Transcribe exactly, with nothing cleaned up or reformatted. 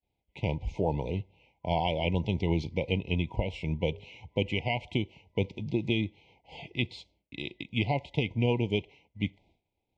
Kemp formally. Uh, I, I don't think there was any question, but but you have to. But the, the it's you have to take note of it. Be,